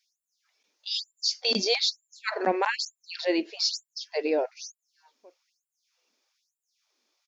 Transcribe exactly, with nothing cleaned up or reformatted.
I vestigis dels forns romans i els edificis posteriors.